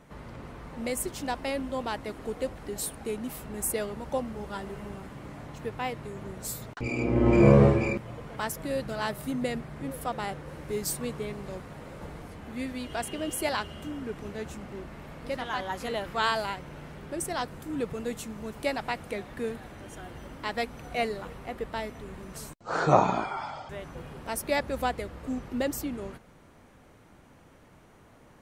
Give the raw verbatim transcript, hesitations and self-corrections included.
Mais si tu n'as pas un homme à tes côtés pour te soutenir financièrement comme moralement, tu ne peux pas être heureuse. Parce que dans la vie même, une femme a besoin d'un homme. Oui, oui, parce que même si elle a tout le bonheur du monde, qu'elle n'a pas l'argent, voilà. Même si elle a tout le bonheur du monde, qu'elle n'a pas quelqu'un avec elle, là, elle ne peut pas être heureuse. Parce qu'elle peut voir des couples, même si non.